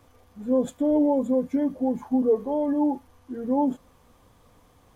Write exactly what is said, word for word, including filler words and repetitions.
Zastała zaciekłość huraganu i roz